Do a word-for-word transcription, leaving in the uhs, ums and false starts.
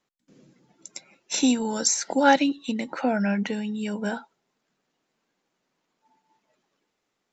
He was squatting in a corner doing yoga.